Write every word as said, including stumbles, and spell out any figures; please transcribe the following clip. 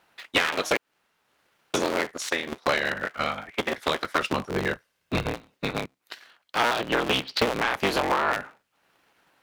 Yeah, looks like it's like the same player uh, he did for like the first month of the year. Mm-hmm. Mm-hmm. Uh, your leads too, Matthews and Marr.